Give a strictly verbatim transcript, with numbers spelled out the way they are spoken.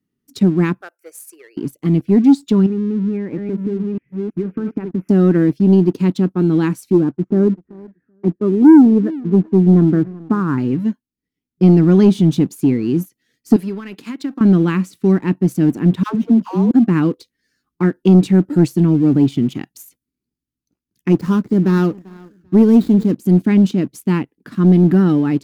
to wrap up this series. And if you're just joining me here, if this is your first episode, or if you need to catch up on the last few episodes, I believe this is number five in the relationship series. So if you want to catch up on the last four episodes, I'm talking all about our interpersonal relationships. I talked about relationships and friendships that come and go. I